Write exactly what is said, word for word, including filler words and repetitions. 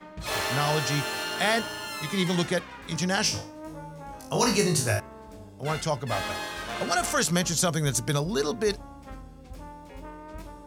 technology, and you can even look at international. I want to get into that. I want to talk about that. I want to first mention something that's been a little bit